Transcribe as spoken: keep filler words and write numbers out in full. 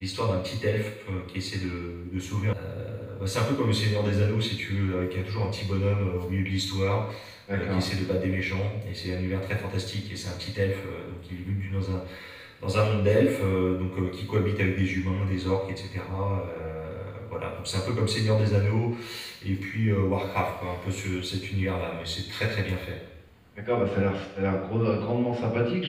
L'histoire d'un petit elfe euh, qui essaie de, de s'ouvrir. Euh, c'est un peu comme le Seigneur des Anneaux, si tu veux, avec toujours un petit bonhomme euh, au milieu de l'histoire euh, qui essaie de battre des méchants. Et c'est un univers très fantastique. Et c'est un petit elfe euh, donc, qui vit dans un, dans un monde d'elfes, euh, donc euh, qui cohabite avec des humains, des orques, et cetera. Euh, voilà, donc c'est un peu comme Seigneur des Anneaux et puis euh, Warcraft, quoi, un peu ce, cet univers-là. Mais c'est très très bien fait. D'accord, bah ça a l'air grandement sympathique.